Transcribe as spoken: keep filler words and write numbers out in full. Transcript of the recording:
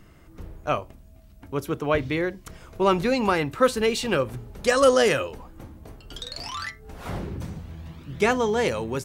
Oh, what's with the white beard? Well, I'm doing my impersonation of Galileo. Galileo was